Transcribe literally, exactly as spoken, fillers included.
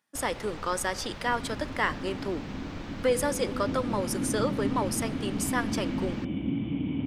Giải thưởng có giá trị cao cho tất cả game thủ. Về giao diện có tông màu rực rỡ với màu xanh tím sang chảnh cùng